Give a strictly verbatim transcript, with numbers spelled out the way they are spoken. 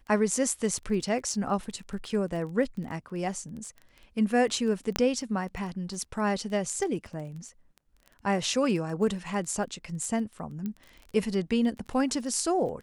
I resist this pretext and offer to procure their written acquiescence, in virtue of the date of my patent as prior to their silly claims. I assure you I would have had such a consent from them, if it had been at the point of a sword.